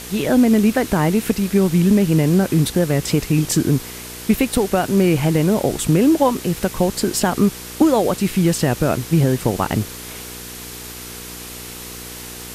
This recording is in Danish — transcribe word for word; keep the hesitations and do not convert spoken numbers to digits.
varieret, men alligevel dejligt, fordi vi var vilde med hinanden og ønskede at være tæt hele tiden. Vi fik to børn med halvandet års mellemrum efter kort tid sammen, ud over de fire særbørn, vi havde i forvejen.